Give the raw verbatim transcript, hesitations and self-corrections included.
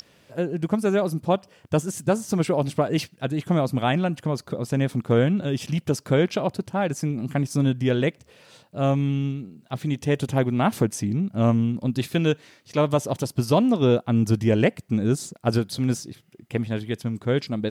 Du kommst ja sehr aus dem Pott. Das ist, das ist zum Beispiel auch eine Sprache. Ich, also ich komme ja aus dem Rheinland, ich komme aus, aus der Nähe von Köln. Ich liebe das Kölsche auch total. Deswegen kann ich so eine Dialekt-Affinität ähm, total gut nachvollziehen. Ähm, und ich finde, ich glaube, was auch das Besondere an so Dialekten ist, also zumindest, ich kenne mich natürlich jetzt mit dem Kölschen am